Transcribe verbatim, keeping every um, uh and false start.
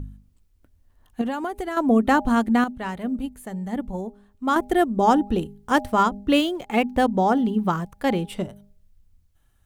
રમતના મોટાભાગના પ્રારંભિક સંદર્ભો માત્ર બોલ પ્લે અથવા પ્લેઇંગ એટ ધ બોલની વાત કરે છે.